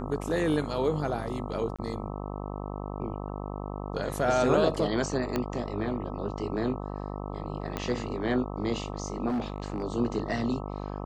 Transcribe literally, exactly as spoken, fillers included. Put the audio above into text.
بتلاقي اللي مقومها لعيب او اتنين. بس اقول لك يعني مثلا انت امام، لما قلت امام يعني انا شايف امام ماشي، بس امام محط في منظومه الاهلي